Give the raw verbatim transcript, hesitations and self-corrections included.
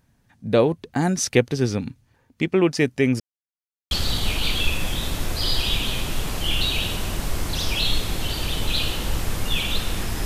doubt and skepticism. People would say things.